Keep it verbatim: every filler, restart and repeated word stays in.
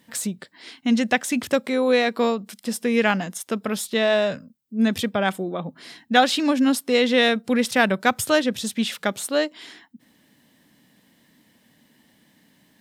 Taxík. Jenže taxík v Tokiu je jako, to tě stojí ranec. To prostě nepřipadá v úvahu. Další možnost je, že půjdeš třeba do kapsle, že přespíš v kapsli.